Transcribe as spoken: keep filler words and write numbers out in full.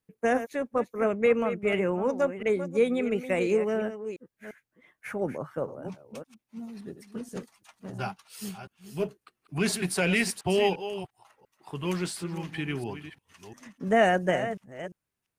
Консультацию по проблемам перевода произведения Михаила Шолохова. Да. Вот вы специалист по художественному переводу. Да, да.